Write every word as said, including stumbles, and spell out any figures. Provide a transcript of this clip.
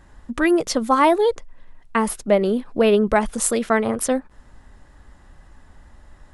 Bring it to Violet? Asked Benny, waiting breathlessly for an answer.